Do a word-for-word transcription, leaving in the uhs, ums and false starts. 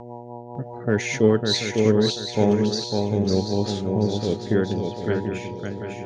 Her short, short poems and novels also appeared in French.